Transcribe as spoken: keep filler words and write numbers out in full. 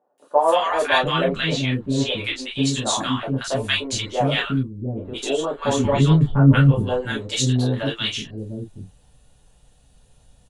Far off airborne inflation seen against the eastern sky has a faint tinge of yellow. It is almost horizontal and of unknown distance and elevation.